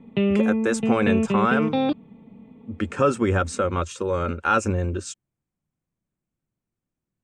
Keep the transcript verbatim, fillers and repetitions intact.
At this point in time, because we have so much to learn as an industry,